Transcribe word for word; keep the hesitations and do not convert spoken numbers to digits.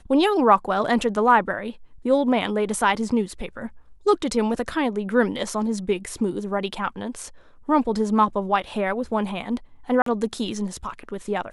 When young Rockwell entered the library, the old man laid aside his newspaper, looked at him with a kindly grimness on his big, smooth, ruddy countenance, rumpled his mop of white hair with one hand, and rattled the keys in his pocket with the other.